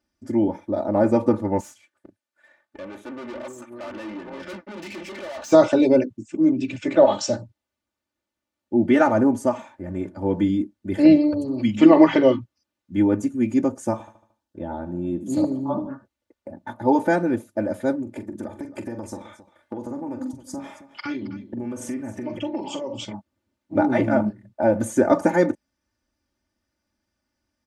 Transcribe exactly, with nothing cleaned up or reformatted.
تروح، لأ أنا عايز أفضل في مصر. يعني الفيلم بيأثّر فعليًا هو يعني. الفيلم بيدّيك الفكرة وعكسها خلّي بالك، الفيلم بيدّيك الفكرة وعكسها. وبيلعب عليهم صح، يعني هو بي بيخلّيك إمم، الفيلم ويجيبك معمول حلو أوي. بيودّيك ويجيبك صح، يعني إمم. بصراحة أ هو فعلًا الف الأفلام ك أنت محتاج كتابة صح، هو طالما مكتوب صح، أيوه، أيوه. الممثلين هتنجح. مكتوب وإخراج بصراحة. ما أي إمم. أ أ بس أكتر حاجة بت